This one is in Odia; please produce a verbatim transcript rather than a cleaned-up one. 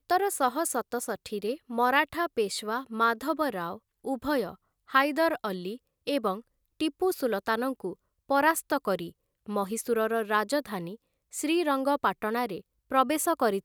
ସତରଶହ ସତଷଠିରେ ମରାଠା ପେଶୱା ମାଧବରାଓ ଉଭୟ ହାଇଦର୍ ଅଲ୍ଲୀ ଏବଂ ଟିପୁ ସୁଲତାନଙ୍କୁ ପରାସ୍ତ କରି ମହୀଶୂରର ରାଜଧାନୀ ଶ୍ରୀରଙ୍ଗପାଟଣାରେ ପ୍ରବେଶ କରି ।